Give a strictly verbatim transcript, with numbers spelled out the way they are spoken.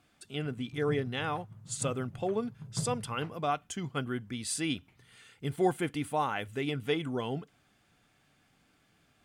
in the area now southern Poland sometime about two hundred B C. In four fifty-five, they invade Rome